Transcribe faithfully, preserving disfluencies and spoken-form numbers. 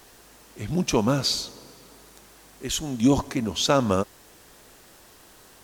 Es mucho más. Es un Dios que nos ama